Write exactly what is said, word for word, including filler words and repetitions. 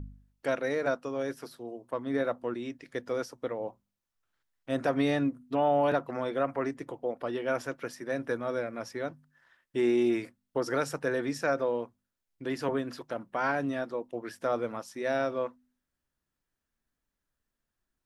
carrera, todo eso, su familia era política y todo eso, pero él también no era como el gran político como para llegar a ser presidente, ¿no? De la nación. Y pues gracias a Televisa lo, le hizo bien su campaña, lo publicitaba demasiado.